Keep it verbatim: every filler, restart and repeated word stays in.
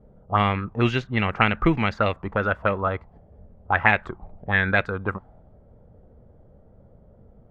Um, it was just, you know, trying to prove myself because I felt like I had to, and that's a different